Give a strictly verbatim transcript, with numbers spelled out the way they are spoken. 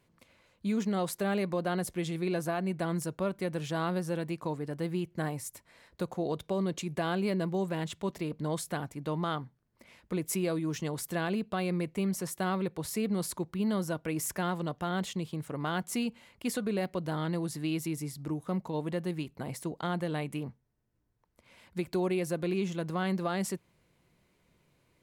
Južna Avstralija bo danes preživela zadnji dan zaprtja države zaradi kovida devetnajst. Tako od polnoči dalje ne bo več potrebno ostati doma. Policija v Južni Avstraliji pa je medtem sestavila posebno skupino za preiskavo napačnih informacij, ki so bile podane v zvezi z izbruhom kovida devetnajst v Adelaidi. Viktorija je zabeležila dvaindvajset